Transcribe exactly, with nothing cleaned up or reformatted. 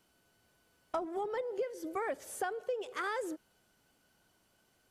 A woman gives birth, something as